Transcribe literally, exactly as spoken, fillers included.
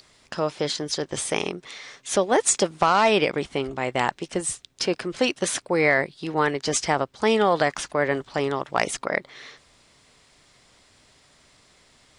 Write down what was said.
coefficients are the same. So let's divide everything by that, because to complete the square, you want to just have a plain old x squared and a plain old y squared.